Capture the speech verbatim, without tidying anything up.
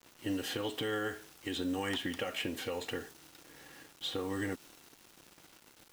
in the filter is a noise reduction filter. So we're going to